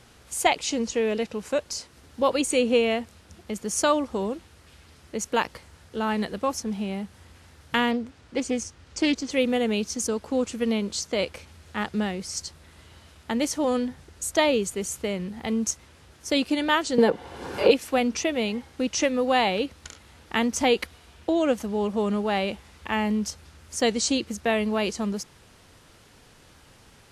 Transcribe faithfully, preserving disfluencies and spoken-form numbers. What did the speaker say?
section through a little foot. What we see here is the sole horn, this black line at the bottom here, and this is two to three millimetres or quarter of an inch thick at most. And this horn stays this thin, and so you can imagine that if when trimming we trim away and take all of the wall horn away, and so the sheep is bearing weight on the